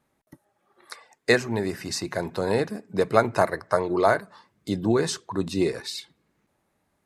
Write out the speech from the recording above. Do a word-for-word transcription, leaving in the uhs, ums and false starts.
És un edifici cantoner de planta rectangular i dues crugies.